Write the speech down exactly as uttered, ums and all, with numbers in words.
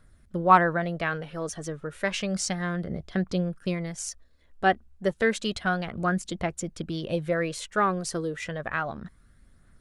The water running down the hills has a refreshing sound and a tempting clearness, but the thirsty tongue at once detects it to be a very strong solution of alum.